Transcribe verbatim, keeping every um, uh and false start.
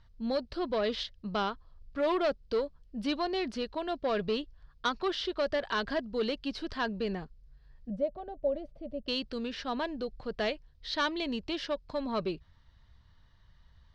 মধ্য বয়স বা প্রৌঢ়ত্ব জীবনের যে কোনও পর্বেই আকস্মিকতার আঘাত বলে কিছু থাকবে না, যে কোনও পরিস্থিতিকেই তুমি সমান দক্ষতায় সামলে নিতে সক্ষম হবে।